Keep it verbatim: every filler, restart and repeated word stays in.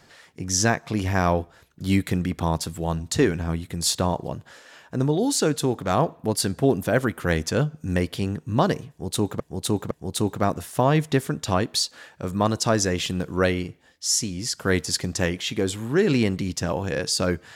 exactly how you can be part of one too and how you can start one. And then we'll also talk about what's important for every creator, making money. We'll talk about we'll talk about we'll talk about the five different types of monetization that Ray sees creators can take. She goes really in detail here. So